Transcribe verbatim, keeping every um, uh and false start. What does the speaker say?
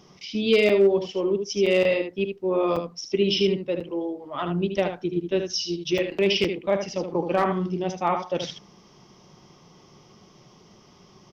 fie o soluție tip sprijin pentru anumite activități, gen creșe, educație sau program din ăsta after